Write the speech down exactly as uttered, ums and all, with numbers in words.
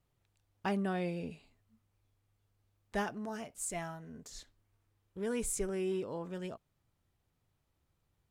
I know that might sound really silly or really